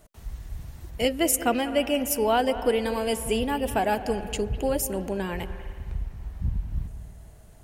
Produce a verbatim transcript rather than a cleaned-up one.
އެއްވެސް ކަމެއްވެގެން ސުވާލެއް ކުރި ނަމަވެސް ޒީނާގެ ފަރާތުން ޗުއްޕުވެސް ނުބުނާނެ